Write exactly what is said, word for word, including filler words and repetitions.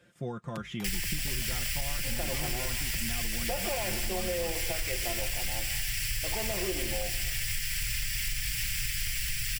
for a car shield is people who got a car and now the warranty and now the warranty. だから人目を避けたのかな。こんな風にも